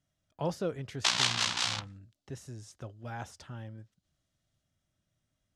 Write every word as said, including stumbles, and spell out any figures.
Also interesting, um, this is the last time